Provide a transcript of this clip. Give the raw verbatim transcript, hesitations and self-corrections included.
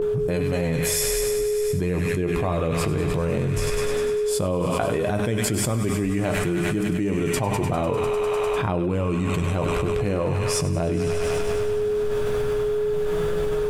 advance their their products or their brands. So I, I think to some degree you have to you have to be able to talk about how well you can help propel somebody